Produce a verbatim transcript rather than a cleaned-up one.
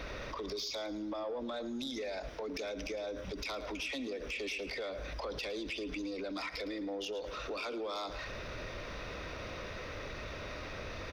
کوردستان ماوەمان نییە بۆ دادگات بە تاک و چەندێک کێشەکە کۆتایی پێبینێ لە محکەمەی مۆزۆ و هەروەها